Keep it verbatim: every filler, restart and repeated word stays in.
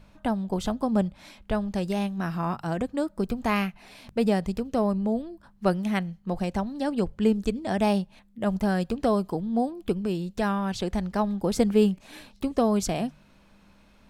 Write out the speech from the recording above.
trong cuộc sống của mình trong thời gian mà họ ở đất nước của chúng ta. Bây giờ thì chúng tôi muốn vận hành một hệ thống giáo dục liêm chính ở đây. Đồng thời chúng tôi cũng muốn chuẩn bị cho sự thành công của sinh viên. Chúng tôi sẽ